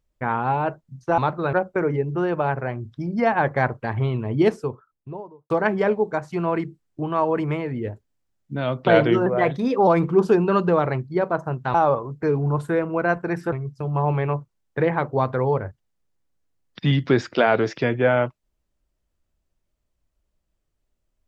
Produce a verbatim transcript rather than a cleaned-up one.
Cada Santa Marta, pero yendo de Barranquilla a Cartagena. Y eso, no, dos horas y algo, casi una hora y, una hora y media. No, Sea, claro, yendo desde igual. aquí o incluso yéndonos de Barranquilla para Santa Marta, que uno se demora tres horas, son más o menos tres a cuatro horas. Sí, pues claro, es que allá